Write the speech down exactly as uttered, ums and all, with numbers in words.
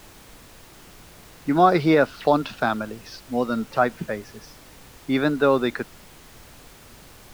You might hear font families more than typefaces, even though they could